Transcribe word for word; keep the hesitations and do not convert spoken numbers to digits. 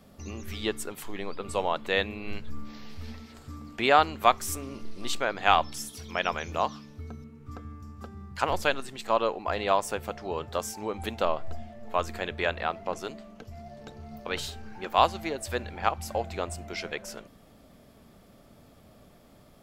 wie jetzt im Frühling und im Sommer. Denn Beeren wachsen nicht mehr im Herbst, meiner Meinung nach. Kann auch sein, dass ich mich gerade um eine Jahreszeit vertue und dass nur im Winter quasi keine Beeren erntbar sind. Aber ich, mir war so wie, als wenn im Herbst auch die ganzen Büsche weg sind.